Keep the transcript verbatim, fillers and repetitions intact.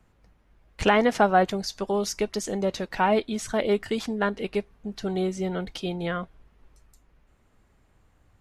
Kleine Verwaltungsbüros gibt es in der Türkei, Israel, Griechenland, Ägypten, Tunesien und Kenia.